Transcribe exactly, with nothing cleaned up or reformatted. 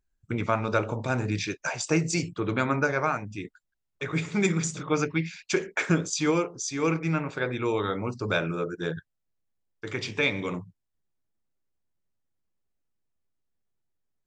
Quindi vanno dal compagno e dice, dai, stai zitto, dobbiamo andare avanti. E quindi questa cosa qui, cioè, si, or- si ordinano fra di loro, è molto bello da vedere, perché ci tengono.